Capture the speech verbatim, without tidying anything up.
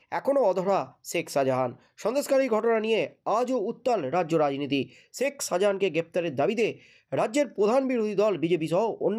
এখনও অধরা শেখ শাহজাহান। সন্দেশকারী ঘটনা নিয়ে আজও উত্তাল রাজ্য রাজনীতি। শেখ শাহজাহানকে গ্রেপ্তারের দাবিতে রাজ্যের প্রধান বিরোধী দল বিজেপি সহ অন্য